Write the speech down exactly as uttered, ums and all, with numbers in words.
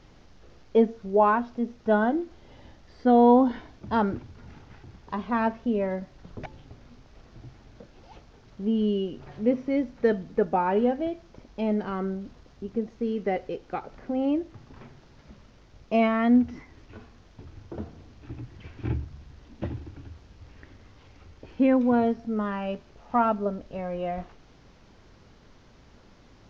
it's washed, it's done. So um, I have here the this is the the body of it, and um, you can see that it got clean. And here was my problem area.